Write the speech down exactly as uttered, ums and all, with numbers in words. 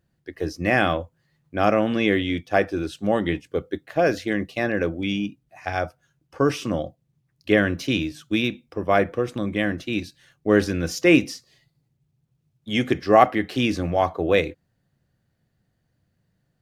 because now not only are you tied to this mortgage, but because here in Canada we have personal guarantees, we provide personal guarantees, whereas in the States, you could drop your keys and walk away.